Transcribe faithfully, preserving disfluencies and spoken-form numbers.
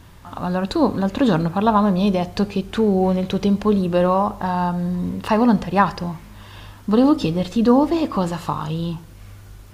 Allora, tu l'altro giorno parlavamo e mi hai detto che tu nel tuo tempo libero ehm, fai volontariato. Volevo chiederti dove e cosa fai.